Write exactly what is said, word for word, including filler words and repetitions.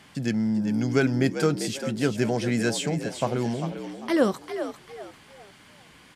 Des, des nouvelles méthodes, si je puis dire, d'évangélisation pour parler au monde? Alors,